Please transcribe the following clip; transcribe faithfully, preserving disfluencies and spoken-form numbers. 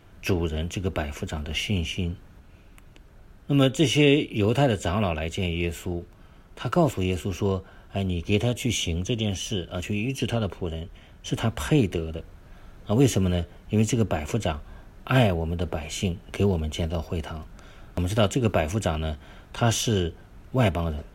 主人这个百夫长的信心。那么这些犹太的长老来见耶稣，他告诉耶稣说，哎，你给他去行这件事啊，去医治他的仆人，是他配得的啊。为什么呢？因为这个百夫长爱我们的百姓，给我们建造会堂。我们知道这个百夫长呢，他是外邦人